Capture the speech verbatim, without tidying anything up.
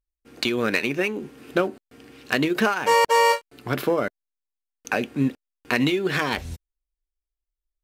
Do you want anything? Nope. A new car. What for? A, a new hat.